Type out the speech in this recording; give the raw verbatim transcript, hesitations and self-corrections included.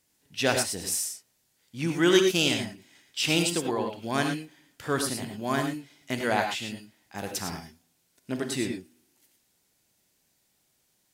justice. You really can change the world one person and one interaction at a time. Number two,